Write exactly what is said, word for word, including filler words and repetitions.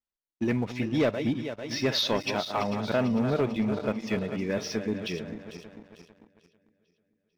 L'emofilia B si associa a un gran numero di mutazioni diverse del gene.